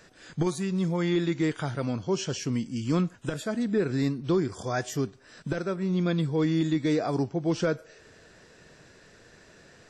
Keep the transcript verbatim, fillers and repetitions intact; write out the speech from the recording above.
بازی نهایی لیگ قهرمان‌ها ششم ایون در شهر برلین دایر خواهد شد. در دور نیمه نهایی لیگ اروپا باشد